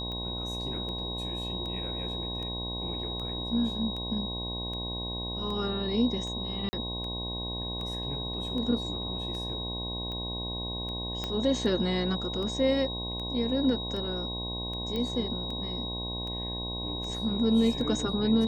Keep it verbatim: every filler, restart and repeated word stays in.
なんか好きなことを中心に選び始めてこの業界に来ました。うんうんうん、ああいいですね。やっぱ好きなことを仕事にするの楽しいですよ。そうですよね。なんかどうせやるんだったら人生のねさんぶんのいちとかさんぶんの